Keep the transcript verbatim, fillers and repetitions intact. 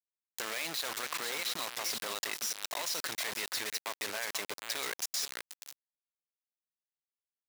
The range of recreational possibilities also contribute to its popularity with tourists.